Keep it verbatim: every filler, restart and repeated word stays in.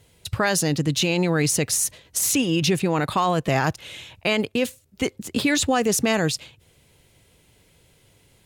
present at the January sixth siege, if you want to call it that. And if the, here's why this matters.